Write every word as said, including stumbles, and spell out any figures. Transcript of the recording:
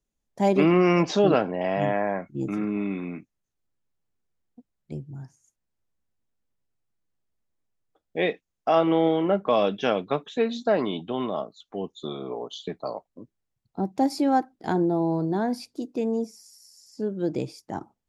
体力うん、そうだね。うん。あります。え、あの、なんか、じゃあ、学生時代にどんなスポーツをしてたの？私は、あの、軟式テニス部でした。